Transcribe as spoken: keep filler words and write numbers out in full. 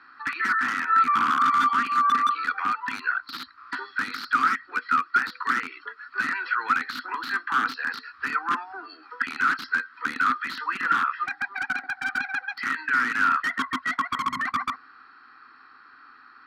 Peter Pan become mighty picky about peanuts. They start with the best grade. Then, through an exclusive process, they remove peanuts that may not be sweet enough, tender enough,